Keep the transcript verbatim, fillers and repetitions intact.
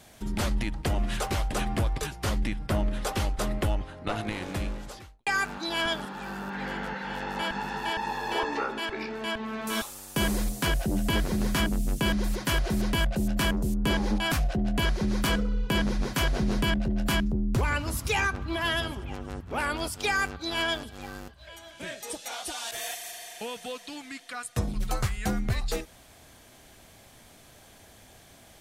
Bota e toma, bota, bota, bota e toma, toma, toma, nas neném. Vamos Scatman, vamos Scatman. Eu vou dormir com as putas da minha mente.